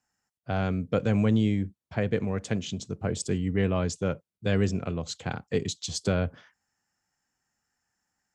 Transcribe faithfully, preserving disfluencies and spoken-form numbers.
Um, but then when you pay a bit more attention to the poster, you realize that there isn't a lost cat. It's just a